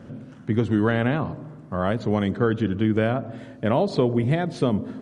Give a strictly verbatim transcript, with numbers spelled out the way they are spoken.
because we ran out. All right, so I want to encourage you to do that. And also, we had some